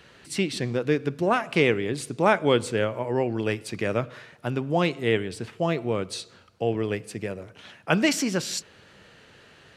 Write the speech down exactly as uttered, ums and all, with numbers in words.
teaching that the, the black areas, the black words there are all relate together, and the white areas, the white words all relate together. And this is a